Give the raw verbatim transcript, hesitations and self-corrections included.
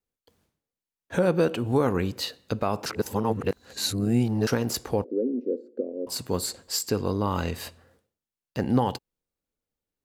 Herbert worried about the phenomenon. Soon Transport Rangers guards was still alive, and not